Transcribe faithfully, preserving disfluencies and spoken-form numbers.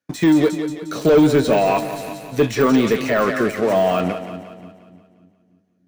two closes off the journey the characters were on